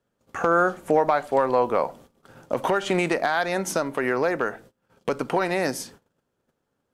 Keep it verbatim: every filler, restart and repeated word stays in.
per four by four logo. Of course, you need to add in some for your labor, but the point is,